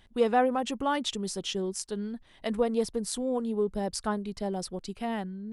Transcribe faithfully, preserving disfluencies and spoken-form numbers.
We are very much obliged to Mister Chilston, and when he has been sworn he will perhaps kindly tell us what he can.